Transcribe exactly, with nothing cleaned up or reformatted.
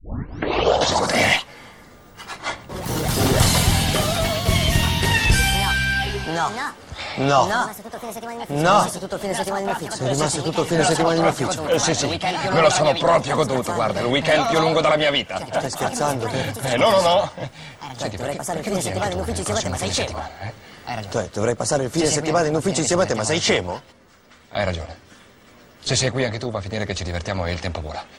そこでNo. No. No. No. È rimasto tutto fine settimana in ufficio. Eh, sì, sì. Me lo sono proprio goduto, guarda, il weekend più lungo della mia vita. Stai scherzando? Eh, no, no, no. Senti, dovrei passare il fine settimana in ufficio insieme a te, ma sei scemo? Hai ragione. Dovrei passare il fine settimana in ufficio insieme a te, ma sei scemo? Hai ragione. Se sei qui anche tu va a finire che ci divertiamo e il tempo vola.